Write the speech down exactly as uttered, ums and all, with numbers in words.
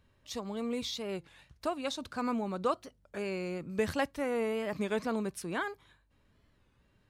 שאומרים לי שטוב, יש עוד כמה מועמדות, אה, בהחלט אה, את נראית לנו מצוין,